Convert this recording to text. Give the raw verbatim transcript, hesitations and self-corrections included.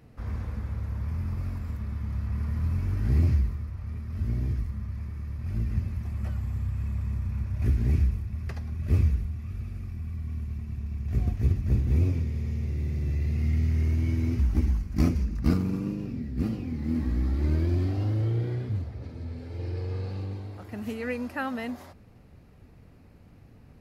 I can hear him coming.